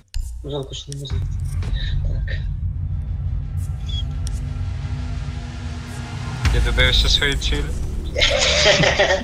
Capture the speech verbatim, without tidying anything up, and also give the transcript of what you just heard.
Жалко, що не можна. Так. І ти дивишся свої цілі?